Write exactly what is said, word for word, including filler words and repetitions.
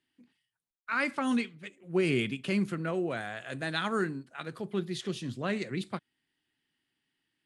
I found it weird. It came from nowhere. And then Aaron had a couple of discussions later. He's